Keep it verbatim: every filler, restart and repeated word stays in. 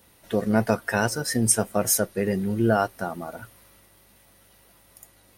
Tornato a casa senza far sapere nulla a Tamara.